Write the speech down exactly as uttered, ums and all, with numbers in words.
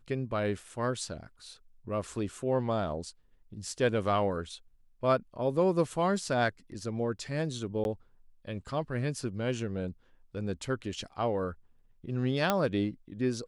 by farsakhs, roughly four miles, instead of hours. But although the farsakh is a more tangible and comprehensive measurement than the Turkish hour, in reality it is